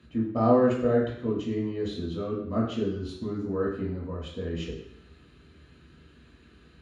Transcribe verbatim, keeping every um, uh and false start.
To Power's practical genius is owed much of the smooth working of our station.